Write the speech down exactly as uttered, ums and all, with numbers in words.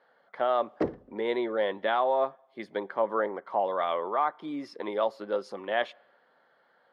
com. Manny Randhawa, he's been covering the Colorado Rockies, and he also does some national